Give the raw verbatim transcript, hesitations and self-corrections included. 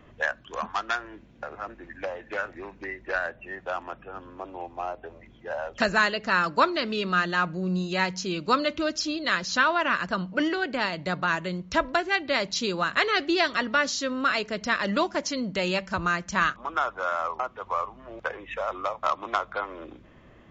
to amma nan alhamdulillah jihar Yobe jiha ce da matan manoma da miya. Kazalika gwamna Mai Malabuni ya ce gwamnatoci na shawara akan bullo da dabarun tabbatar da cewa ana biyan albashin ma'aikata a lokacin da ya kamata. Muna da dabarunmu da insha Allah muna kan